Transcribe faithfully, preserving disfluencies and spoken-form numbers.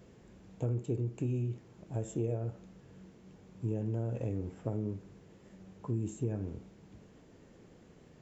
Tangchengki, Asia, Yana and Fang Guixiang.